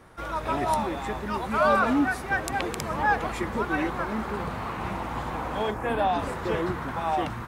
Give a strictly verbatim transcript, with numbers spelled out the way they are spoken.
Ale słuchaj, przedtem nie było nic. Tak się kogo, ja pamiętam. No i teraz.